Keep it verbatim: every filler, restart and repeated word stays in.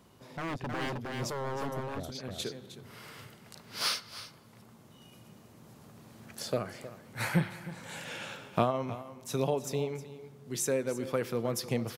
Sorry. um, to the whole team, we say that we play for the ones who came before.